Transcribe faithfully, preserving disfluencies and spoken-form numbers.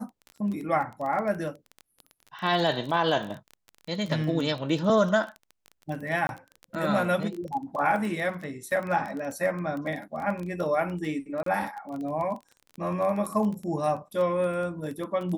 không bị loãng quá là được. Hai lần đến ba lần à? Thế thì thằng cu Ừ. thì em còn đi hơn á. À, thế à? Nếu mà Ờ, nó thế bị loãng quá thì em phải xem lại là xem mà mẹ có ăn cái đồ ăn gì nó lạ mà nó nó nó nó không phù hợp cho người cho con bú